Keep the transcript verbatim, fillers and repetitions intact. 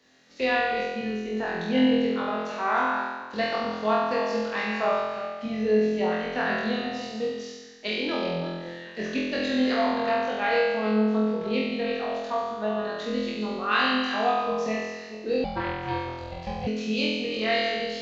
Ist dieses Interagieren mit dem Avatar, vielleicht auch eine Fortsetzung einfach dieses ja, Interagieren mit Erinnerungen. Es gibt natürlich aber auch eine ganze Reihe von, von Problemen, die damit auftauchen, weil man natürlich im normalen Trauerprozess irgendeine Intensität, mit der ich